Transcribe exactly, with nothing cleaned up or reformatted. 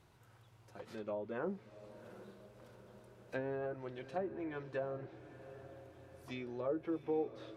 Tighten it all down. And when you're tightening them down, the larger bolt